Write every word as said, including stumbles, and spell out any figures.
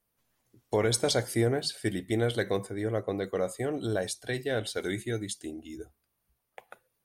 Por estas acciones, Filipinas le concedió la condecoración la Estrella al Servicio Distinguido.